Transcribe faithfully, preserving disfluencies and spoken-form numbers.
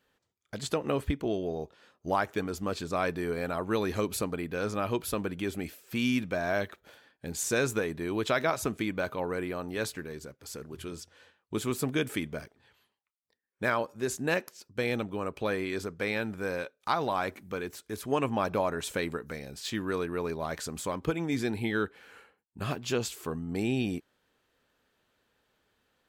I just don't know if people will like them as much as I do, and I really hope somebody does, and I hope somebody gives me feedback and says they do, which I got some feedback already on yesterday's episode, which was which was some good feedback. Now, this next band I'm going to play is a band that I like, but it's it's one of my daughter's favorite bands. She really, really likes them, so I'm putting these in here not just for me.